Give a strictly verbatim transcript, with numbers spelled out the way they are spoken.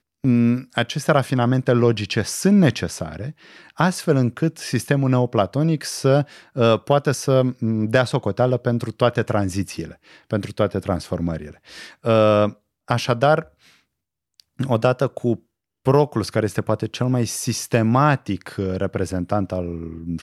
aceste rafinamente logice sunt necesare, astfel încât sistemul neoplatonic să uh, poată să dea socoteală pentru toate tranzițiile, pentru toate transformările. Uh, așadar, odată cu Proclus, care este poate cel mai sistematic reprezentant al